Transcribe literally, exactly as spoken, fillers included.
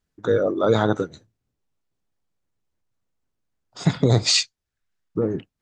اوكي يلا اي حاجة تانية. ماشي.